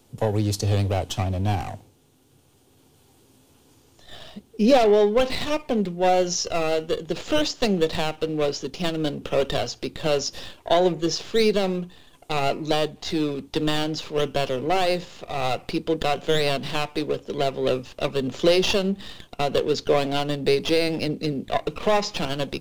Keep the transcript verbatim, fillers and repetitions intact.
what we're used to hearing about China now? Yeah, well, what happened was, uh, the, the first thing that happened was the Tiananmen protest, because all of this freedom uh, led to demands for a better life. Uh, people got very unhappy with the level of, of inflation uh, that was going on in Beijing, in, in across China,